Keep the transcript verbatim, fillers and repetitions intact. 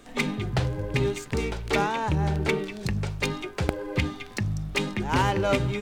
Just keep fighting. I love you.